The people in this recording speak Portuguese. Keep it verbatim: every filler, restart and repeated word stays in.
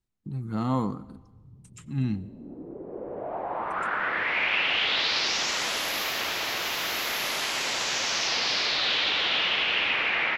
Legal. Hum.